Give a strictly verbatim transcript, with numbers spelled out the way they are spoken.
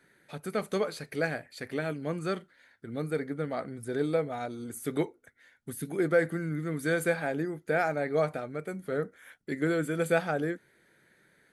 حطيتها في طبق، شكلها شكلها المنظر، المنظر الجبنه مع الموتزاريلا مع السجق، والسجق بقى يكون الجبنه الموتزاريلا سايحه عليه وبتاع، انا جوعت عامه فاهم. الجبنه الموتزاريلا سايحه عليه.